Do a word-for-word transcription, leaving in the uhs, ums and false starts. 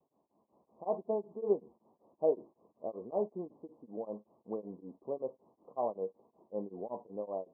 Happy Thanksgiving. Hey, that was nineteen sixty-one when the Plymouth colonists and the Wampanoag